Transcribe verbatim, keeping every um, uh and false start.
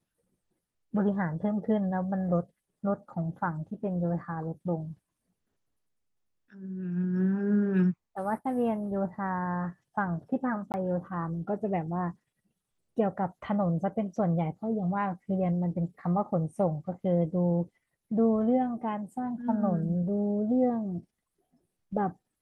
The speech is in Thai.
บริหารเพิ่มขึ้นแล้วมันลดลดของฝั่งที่เป็นโยธาลดลงอืมแต่ว่าถ้าเรียนโยธาฝั่งที่ทางไปโยธามันก็จะแบบว่าเกี่ยวกับถนนจะเป็นส่วนใหญ่เพราะอย่างว่าเรียนมันเป็นคำว่าขนส่งก็คือดูดูเรื่องการสร้างอืถนนมดูเรื่องแบบ